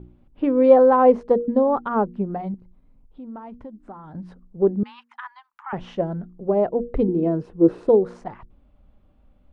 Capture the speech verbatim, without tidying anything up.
He realized that no argument he might advance would make an impression where opinions were so set.